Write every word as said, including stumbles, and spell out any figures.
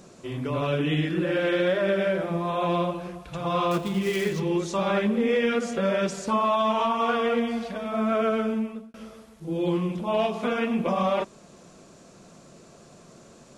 In Galiläa tat Jesus sein erstes Zeichen und offenbart